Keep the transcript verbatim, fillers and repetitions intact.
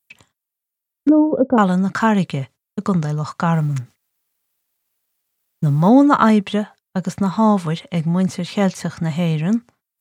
Lú a galan na carige a Gundailloch Garman. Na móna aibre agus na hábhair ag muintir cheilteach na héireann,